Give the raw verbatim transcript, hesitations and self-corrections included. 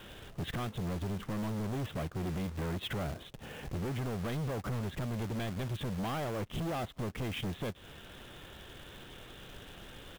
Wisconsin residents were among the least likely to be very stressed. The original rainbow cone is coming to the Magnificent Mile, a kiosk location set